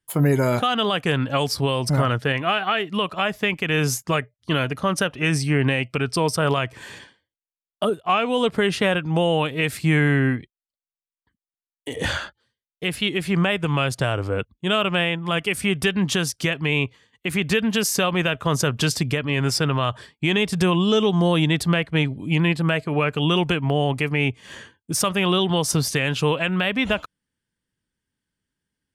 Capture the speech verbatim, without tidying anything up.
for me to... Kind of like an Elseworlds yeah. kind of thing. I, I Look, I think it is like, you know, the concept is unique, but it's also like, I, I will appreciate it more if you... If you if you made the most out of it. You know what I mean? Like, if you didn't just get me... If you didn't just sell me that concept just to get me in the cinema, you need to do a little more. You need to make me, you need to make it work a little bit more. Give me something a little more substantial, and maybe that